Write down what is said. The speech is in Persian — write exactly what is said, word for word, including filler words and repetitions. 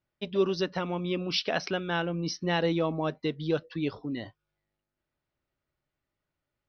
دو روز تمامی موش که اصلا معلوم نیست نره یا ماده بیاد توی خونه.